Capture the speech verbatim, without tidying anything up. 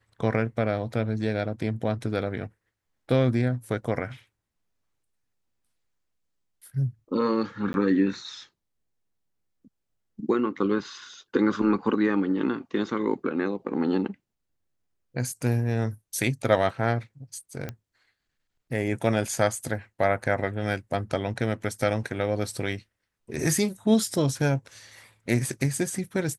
correr para otra vez llegar a tiempo antes del avión. Todo el día fue correr. Ah, rayos. Bueno, tal vez tengas un mejor día mañana. ¿Tienes algo planeado para mañana? Este, sí, trabajar, este, e ir con el sastre para que arreglen el pantalón que me prestaron que luego destruí. Es injusto, o sea, es, ese sí fue